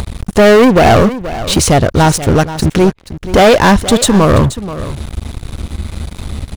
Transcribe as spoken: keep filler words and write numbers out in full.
"Very well," she said at last reluctantly. "Day after tomorrow."